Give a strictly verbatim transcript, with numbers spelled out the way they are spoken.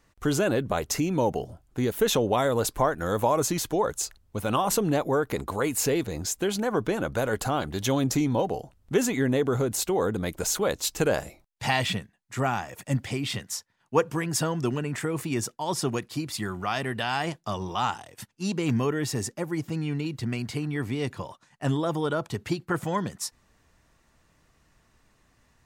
Presented by T-Mobile, the official wireless partner of Odyssey Sports. With an awesome network and great savings, there's never been a better time to join T-Mobile. Visit your neighborhood store to make the switch today. Passion, drive, and patience. What brings home the winning trophy is also what keeps your ride or die alive. eBay Motors has everything you need to maintain your vehicle and level it up to peak performance.